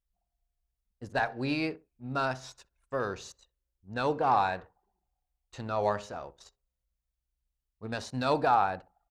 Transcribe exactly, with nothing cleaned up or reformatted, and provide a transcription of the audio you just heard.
is that we must first know God to know ourselves. We must know God